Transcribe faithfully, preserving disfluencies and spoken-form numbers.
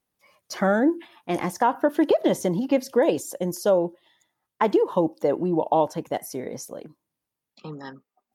turn and ask God for forgiveness, and he gives grace. And so I do hope that we will all take that seriously. Amen.